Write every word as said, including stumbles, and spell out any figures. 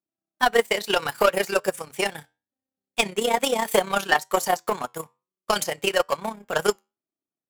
A veces lo mejor es lo que funciona. En día a día hacemos las cosas como tú, con sentido común, producto